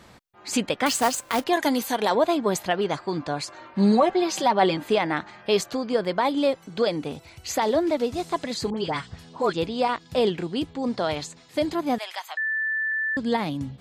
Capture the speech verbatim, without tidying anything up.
Si te casas, hay que organizar la boda y vuestra vida juntos. Muebles La Valenciana, estudio de baile Duende, salón de belleza Presumida, joyería el rubí punto es, centro de adelgazamiento Line.